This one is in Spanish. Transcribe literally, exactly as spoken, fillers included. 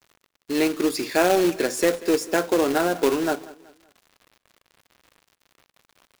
La encrucijada del transepto está coronada por una